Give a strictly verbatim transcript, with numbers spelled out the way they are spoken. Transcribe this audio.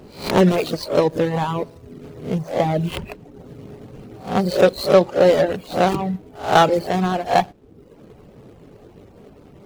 I might just filter it out instead. It's still clear, so obviously not effective.